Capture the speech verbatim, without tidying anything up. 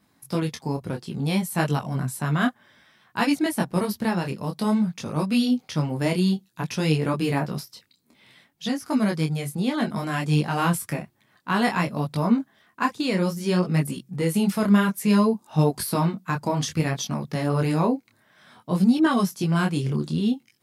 stoličku oproti mne sadla ona sama, aby sme sa porozprávali o tom, čo robí, čomu verí a čo jej robí radosť. V ženskom rode dnes nie len o nádeji a láske, ale aj o tom, aký je rozdiel medzi dezinformáciou, hoaxom a konšpiračnou teóriou, o vnímavosti mladých ľudí,